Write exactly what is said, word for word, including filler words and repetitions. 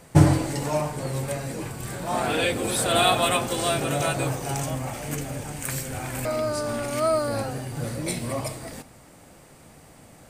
Waalaikumsalam warahmatullahi wabarakatuh.